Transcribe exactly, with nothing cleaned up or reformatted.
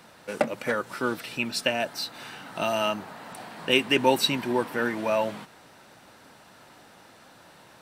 a, a pair of curved hemostats. Um, they, they both seem to work very well.